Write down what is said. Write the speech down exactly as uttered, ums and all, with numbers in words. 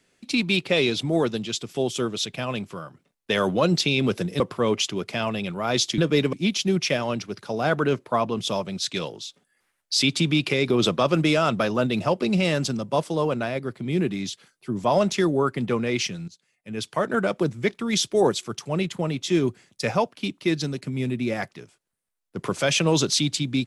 B T B K is more than just a full-service accounting firm. They are one team with an approach to accounting and rise to innovative each new challenge with collaborative problem-solving skills. C T B K goes above and beyond by lending helping hands in the Buffalo and Niagara communities through volunteer work and donations, and has partnered up with Victory Sports for twenty twenty-two to help keep kids in the community active. The professionals at C T B